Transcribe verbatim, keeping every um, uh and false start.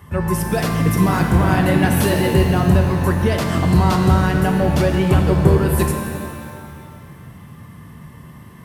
Respect, it's my grind and I said it and I'll never forget. On my mind, I'm already on the road to success.